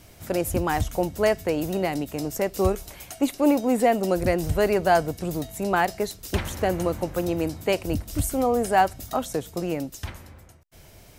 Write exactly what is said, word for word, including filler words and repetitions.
Referência mais completa e dinâmica no setor, disponibilizando uma grande variedade de produtos e marcas e prestando um acompanhamento técnico personalizado aos seus clientes.